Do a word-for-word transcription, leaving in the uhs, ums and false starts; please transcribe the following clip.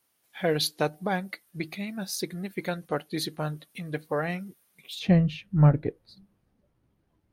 Herstatt Bank became a significant participant in the foreign exchange market.